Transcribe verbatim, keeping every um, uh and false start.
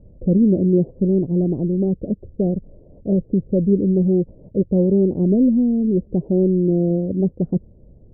كريمة أن يحصلون على معلومات أكثر في سبيل أنه يطورون عملهم، يفتحون مصلحة